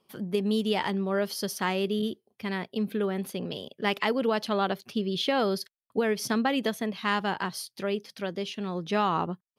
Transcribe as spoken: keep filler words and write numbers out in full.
the media and more of society kind of influencing me. Like I would watch a lot of T V shows where if somebody doesn't have a, a straight traditional job,